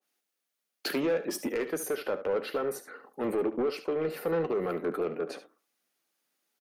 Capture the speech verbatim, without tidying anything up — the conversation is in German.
Trier ist die älteste Stadt Deutschlands und wurde ursprünglich von den Römern gegründet.